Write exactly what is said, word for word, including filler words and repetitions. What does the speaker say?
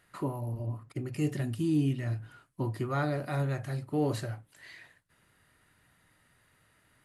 o que me quede tranquila o que va, haga tal cosa.